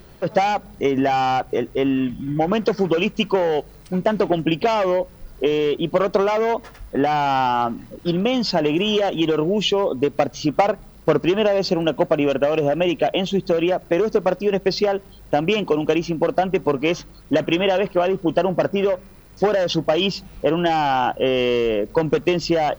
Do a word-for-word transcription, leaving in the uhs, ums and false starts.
Está eh, la, el, el momento futbolístico un tanto complicado eh, y por otro lado la inmensa alegría y el orgullo de participar por primera vez en una Copa Libertadores de América en su historia, pero este partido en especial también con un cariz importante porque es la primera vez que va a disputar un partido fuera de su país en una eh, competencia